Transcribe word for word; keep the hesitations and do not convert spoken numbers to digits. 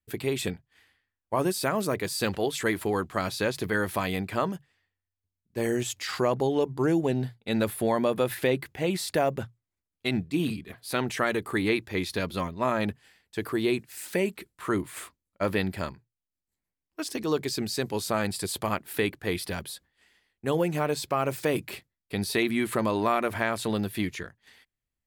verification. While this sounds like a simple, straightforward process to verify income, there's trouble a-brewin' in the form of a fake pay stub. Indeed, some try to create pay stubs online to create fake proof of income. Let's take a look at some simple signs to spot fake pay stubs. Knowing how to spot a fake can save you from a lot of hassle in the future.